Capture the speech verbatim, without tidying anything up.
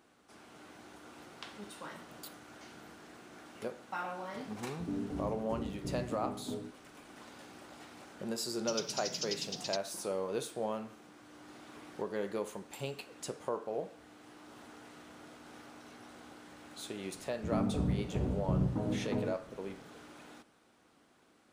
Which one? Yep. Bottle one? Mm-hmm. Bottle one, you do ten drops. And this is another titration test. So this one, we're going to go from pink to purple. So you use ten drops of reagent one, shake it up, it'll be